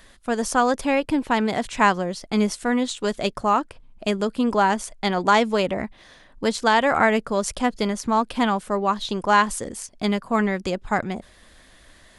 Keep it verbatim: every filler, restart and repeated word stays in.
for the solitary confinement of travelers and is furnished with a clock, a looking-glass, and a live waiter, which latter article is kept in a small kennel for washing glasses in a corner of the apartment.